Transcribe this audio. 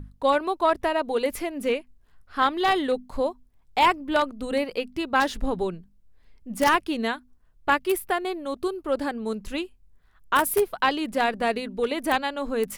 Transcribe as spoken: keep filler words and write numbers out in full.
কর্মকর্তারা বলেছেন যে হামলার লক্ষ্য এক ব্লক দূরের একটি বাসভবন, যা কিনা পাকিস্তানের নতুন প্রধানমন্ত্রী আসিফ আলি জারদারির বলে জানানো হয়েছে।